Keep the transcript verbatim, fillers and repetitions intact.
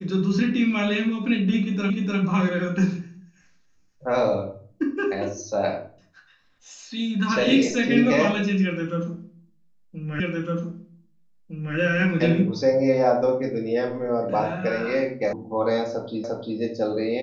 जो दूसरी टीम वाले हैं वो अपने डी की तरफ की तरफ भाग रहे होते हैं। हाँ ऐसा सीधा एक चलिए सेकंड ठीक में है। पाला चेंज कर देता था, मजा कर देता था, मजा आया मुझे फिर भी। घुसेंगे यादों की दुनिया में और बात करेंगे क्या हो रहे हैं, सब चीज सब चीजें चल रही हैं।